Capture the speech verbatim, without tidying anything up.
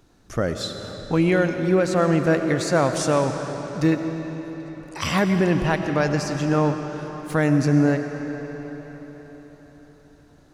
Price. Well, you're a U S Army vet yourself, so did have you been impacted by this? Did you know friends in the